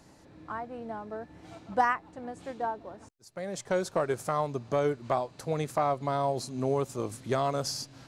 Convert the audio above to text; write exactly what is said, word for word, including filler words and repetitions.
I D number back to Mister Douglas. The Spanish Coast Guard had found the boat about twenty-five miles north of Llanes.